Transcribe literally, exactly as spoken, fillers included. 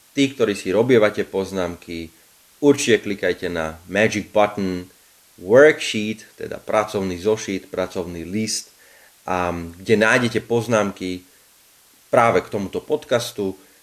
tí, ktorí si robievate poznámky, určite klikajte na magic button worksheet, teda pracovný zošit, pracovný list, a kde nájdete poznámky práve k tomuto podcastu.